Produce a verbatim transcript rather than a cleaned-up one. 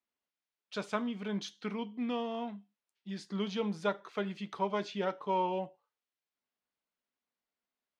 czasami wręcz trudno jest ludziom zakwalifikować jako